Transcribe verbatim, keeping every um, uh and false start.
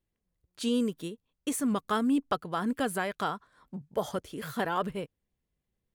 چین کے اس مقامی پکوان کا ذائقہ بہت ہی خراب ہے۔